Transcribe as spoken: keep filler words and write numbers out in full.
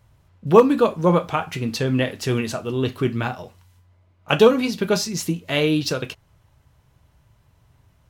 when we got Robert Patrick in Terminator two and it's like the liquid metal, I don't know if it's because it's the age that the